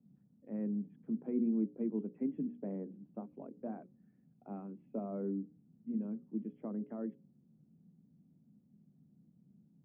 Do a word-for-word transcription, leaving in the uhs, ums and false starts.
and competing with people's attention spans and stuff like that. Uh, so, you know, we just try to encourage